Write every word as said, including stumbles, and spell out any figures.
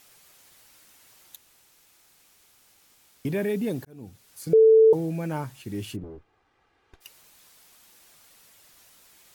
Gidan Rediyon Kano suna kawo mana shirye-shirye.